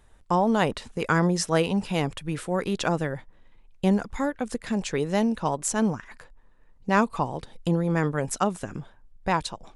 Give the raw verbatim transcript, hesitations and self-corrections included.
All night the armies lay encamped before each other, in a part of the country then called Senlac, now called, in remembrance of them, Battle.